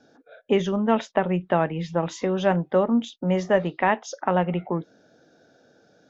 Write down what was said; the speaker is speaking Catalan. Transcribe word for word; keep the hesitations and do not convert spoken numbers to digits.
És un dels territoris dels seus entorns més dedicats a l'agricultura.